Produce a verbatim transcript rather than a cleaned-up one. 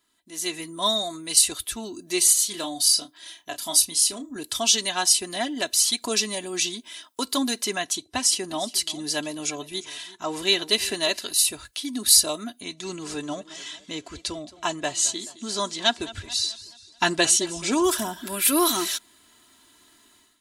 Des événements, mais surtout des silences. La transmission, le transgénérationnel, la psychogénéalogie, autant de thématiques passionnantes qui nous amènent aujourd'hui à ouvrir des fenêtres sur qui nous sommes et d'où nous venons. Mais écoutons Anne Bassi nous en dire un peu plus. Anne Bassi, bonjour. Bonjour.